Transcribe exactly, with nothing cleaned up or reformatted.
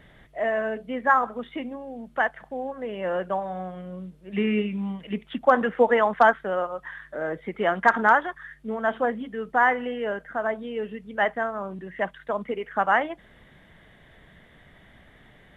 Euh, des arbres chez nous, pas trop, mais euh, dans les, les petits coins de forêt en face, euh, euh, c'était un carnage. Nous, on a choisi de ne pas aller euh, travailler jeudi matin, de faire tout en télétravail.